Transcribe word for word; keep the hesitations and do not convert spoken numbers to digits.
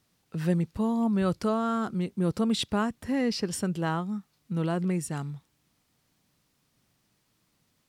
ומפה, מאותו, מאותו משפט של סנדלר, נולד מיזם.